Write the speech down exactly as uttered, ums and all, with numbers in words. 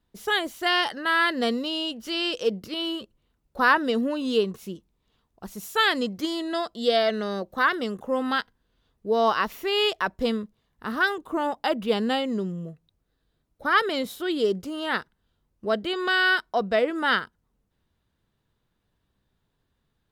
San sɛ na n'ani gye edin Kwame ho yie nti, ɔsesaa ne din no yɛɛ no Kwame Nkrumah wɔ afe apem ahankron aduanan enum mu. Kwame nso yɛ din a wɔde ma ɔbarima a